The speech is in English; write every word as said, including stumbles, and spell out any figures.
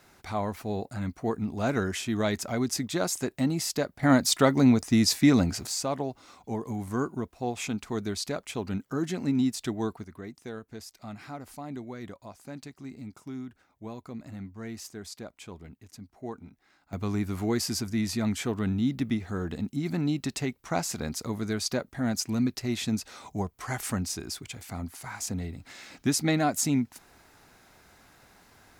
powerful and important letter, she writes, I would suggest that any step-parent struggling with these feelings of subtle or overt repulsion toward their stepchildren urgently needs to work with a great therapist on how to find a way to authentically include, welcome, and embrace their stepchildren. It's important. I believe the voices of these young children need to be heard and even need to take precedence over their step-parents' limitations or preferences, which I found fascinating. This may not seem